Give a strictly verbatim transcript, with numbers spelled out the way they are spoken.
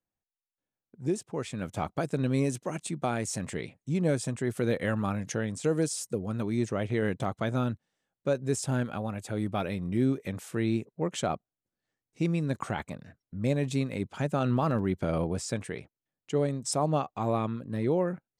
This portion of Talk Python to Me is brought to you by Sentry. You know Sentry for their error monitoring service, the one that we use right here at Talk Python. But this time I want to tell you about a new and free workshop. Taming the Kraken, Managing a Python Monorepo with Sentry. Join Salma Alam Nayor,